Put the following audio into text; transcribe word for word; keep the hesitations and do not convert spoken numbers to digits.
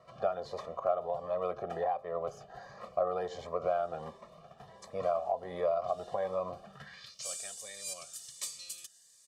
done is just incredible. I mean, I really couldn't be happier with my relationship with them, and you know, I'll be uh, I'll be playing them until I can't play anymore.